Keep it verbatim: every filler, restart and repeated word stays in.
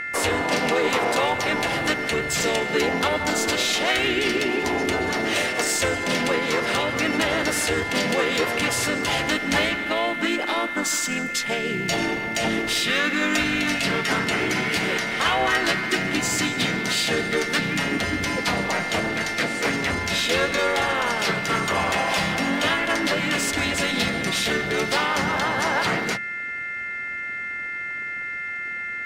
way of talking that puts all the others to shame. A certain way of hugging and a certain way of kissing that make all the others seem tame. Sugaree, sugaree, how I like to kiss you, sugaree. How I like to kiss you, sugar ah, sugar ah. Night and day squeezing you, sugar ah.